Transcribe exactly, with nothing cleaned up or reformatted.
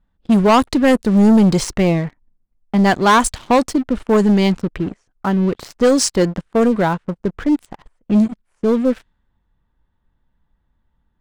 He walked about the room in despair, and at last halted before the mantelpiece, on which still stood the photograph of the princess in its silver